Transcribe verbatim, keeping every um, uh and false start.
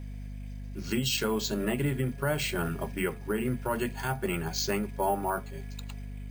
This shows a negative impression of the upgrading project happening at Saint Paul Market.